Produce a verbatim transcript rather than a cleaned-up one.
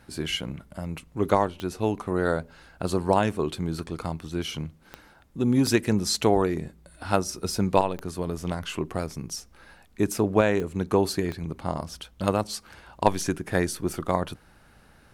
musician and regarded his whole career as a rival to musical composition. The music in the story has a symbolic as well as an actual presence. It's a way of negotiating the past. Now that's obviously the case with regard to